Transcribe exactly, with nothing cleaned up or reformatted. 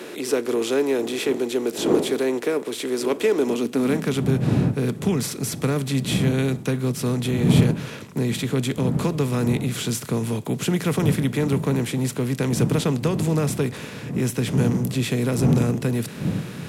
i zagrożenia. Dzisiaj będziemy trzymać rękę, a właściwie złapiemy może tę rękę, żeby puls sprawdzić tego, co dzieje się, jeśli chodzi o kodowanie i wszystko wokół. Przy mikrofonie Filip Jędruk, kłaniam się nisko, witam i zapraszam do dwunastej. Jesteśmy dzisiaj razem na antenie.